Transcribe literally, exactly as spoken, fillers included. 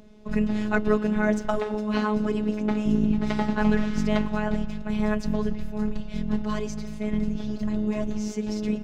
Our broken hearts, oh, how muddy we can be. I'm learning to stand quietly, my hands folded before me. My body's too thin, and in the heat I wear these city streets.